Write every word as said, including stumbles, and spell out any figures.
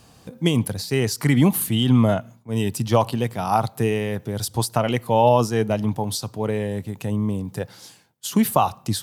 Mentre se scrivi un film, quindi ti giochi le carte per spostare le cose, dargli un po' un sapore che, che hai in mente. Sui fatti,